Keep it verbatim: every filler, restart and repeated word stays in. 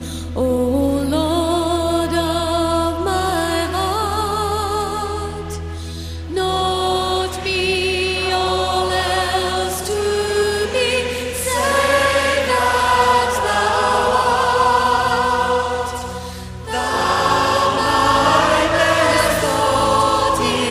O Lord of my heart, not me, all else to me, save that thou art. Thou my best thought